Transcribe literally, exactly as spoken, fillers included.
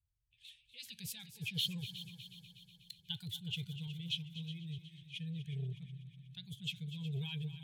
Если косяк очень широкий, так как в случае, когда он меньше половины ширины переулка, так как в случае, когда он равен